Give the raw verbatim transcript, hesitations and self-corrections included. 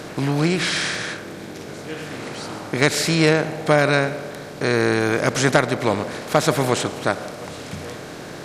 Luís Garcia para uh, apresentar o diploma. Faça favor, senhor Deputado.